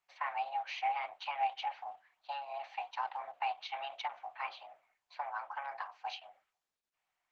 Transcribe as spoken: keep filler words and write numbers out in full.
范围由时任尖锐知府因与匪交通被殖民政府判刑，送往昆仑岛服刑。